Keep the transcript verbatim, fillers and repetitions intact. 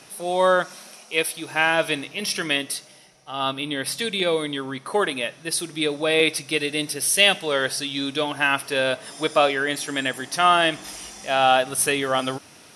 For if you have an instrument um, in your studio and you're recording it, this would be a way to get it into Sampler so you don't have to whip out your instrument every time. Uh, let's say you're on the